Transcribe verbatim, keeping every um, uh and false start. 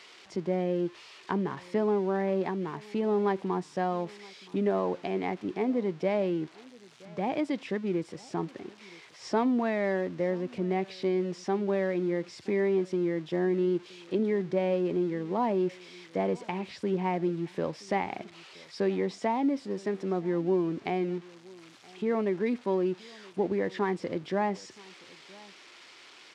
today. I'm not feeling right. I'm not feeling like myself, you know, and at the end of the day, that is attributed to something. Somewhere there's a connection, somewhere in your experience, in your journey, in your day, and in your life that is actually having you feel sad. So your sadness is a symptom of your wound. And here on the Grief Bully, what we are trying to address